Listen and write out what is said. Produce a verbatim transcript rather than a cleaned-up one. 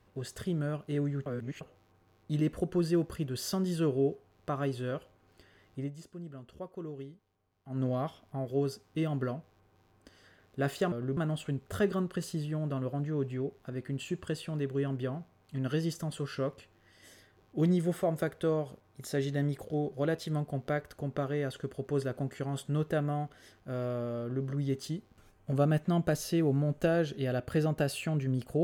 aux streamers et aux youtubeurs. Il est proposé au prix de cent dix euros par Razer. Il est disponible en trois coloris, en noir, en rose et en blanc. La firme le annonce une très grande précision dans le rendu audio avec une suppression des bruits ambiants, une résistance au choc. Au niveau form factor, il s'agit d'un micro relativement compact comparé à ce que propose la concurrence, notamment euh, le Blue Yeti. On va maintenant passer au montage et à la présentation du micro.